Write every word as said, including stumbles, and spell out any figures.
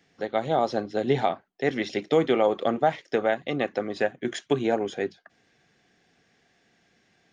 Ega hea asendada liha, tervislik toidulaud on vähktõve ennetamise üks põhialuseid.